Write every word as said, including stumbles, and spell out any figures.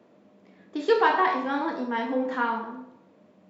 Tissue Prata is well known in my hometown